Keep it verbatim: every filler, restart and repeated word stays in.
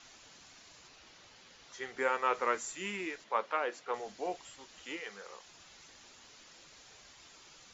Чемпионат России по тайскому боксу Кемерово.